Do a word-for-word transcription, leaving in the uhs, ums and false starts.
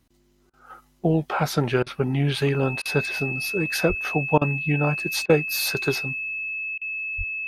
All passengers were New Zealand citizens except for one United States citizen.